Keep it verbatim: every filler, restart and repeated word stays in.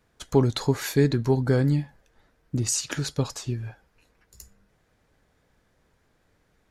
Pour le Trophée de Bourgogne des cyclo-sportives.